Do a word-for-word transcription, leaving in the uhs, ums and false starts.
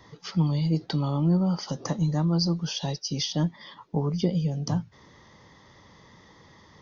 ipfunwe rituma bamwe bafata ingamba zo gushakisha uburyo iyo nda